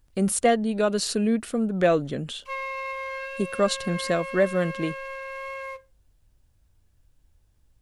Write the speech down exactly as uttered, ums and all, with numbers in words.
Instead, he got a salute from the Belgians. He crossed himself reverently.